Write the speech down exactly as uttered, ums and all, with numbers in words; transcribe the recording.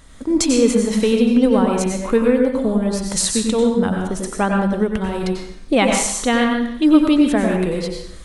Sudden tears in the fading blue eyes and a quiver in the corners of the sweet old mouth as the grandmother replied, "Yes, Dan, you have been very good.